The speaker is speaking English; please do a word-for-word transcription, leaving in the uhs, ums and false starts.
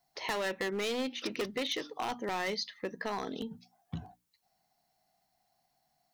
however, managed to get Bishop authorized for the colony.